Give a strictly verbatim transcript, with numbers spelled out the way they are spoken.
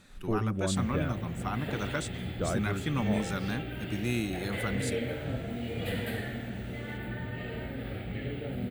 του, αλλά πέσαν όλοι να τον φάνε. Καταρχάς, στην αρχή νομίζανε, επειδή εμφανίστηκε